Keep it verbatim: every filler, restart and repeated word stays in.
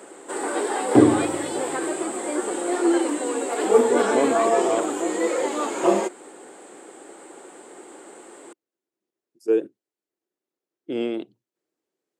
زي